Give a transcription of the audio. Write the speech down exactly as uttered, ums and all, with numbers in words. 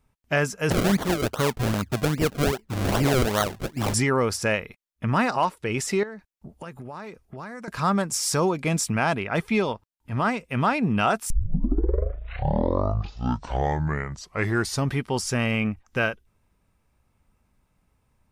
as as simply a co-parent, but then give her zero right, zero say. Am I off base here? Like, why why are the comments so against Maddie? I feel, am I am I nuts? The comments. I hear some people saying that